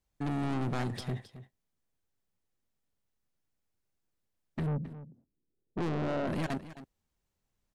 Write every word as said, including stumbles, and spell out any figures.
Hmm, belki. Hmm. Ee, yani